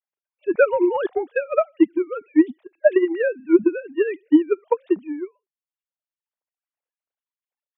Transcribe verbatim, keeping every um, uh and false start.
Cet amendement est contraire à l'article vingt-huit, alinéa deux de la directive procédure.